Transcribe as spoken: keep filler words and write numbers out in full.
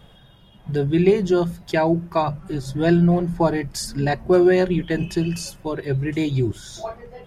The village of Kiauka is well known for its lacquerware utensils for everyday use.